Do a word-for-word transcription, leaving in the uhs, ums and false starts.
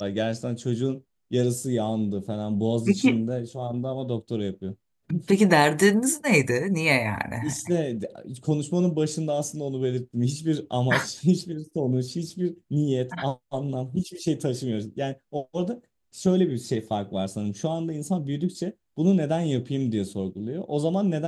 Gerçekten çocuğun yarısı yandı falan boğaz Peki içinde şu anda ama doktora yapıyor. peki derdiniz neydi? Niye yani? İşte de- konuşmanın başında aslında onu belirttim. Hiçbir amaç, hiçbir sonuç, hiçbir niyet, a- anlam, hiçbir şey taşımıyoruz. Yani orada şöyle bir şey fark var sanırım. Şu anda insan büyüdükçe bunu neden yapayım diye sorguluyor. O zaman neden